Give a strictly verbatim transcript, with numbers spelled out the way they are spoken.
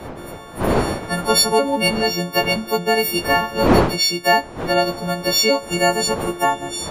Documentació i dades aplicades.